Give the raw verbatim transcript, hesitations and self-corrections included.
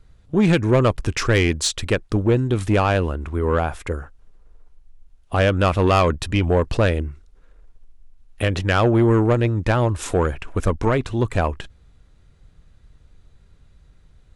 We had run up the trades to get the wind of the island we were after. I am not allowed to be more plain. And now we were running down for it with a bright lookout